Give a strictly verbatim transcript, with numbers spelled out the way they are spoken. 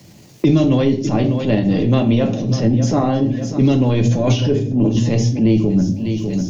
immer neue Zeitpläne, immer mehr Prozentzahlen, immer neue Vorschriften und Festlegungen.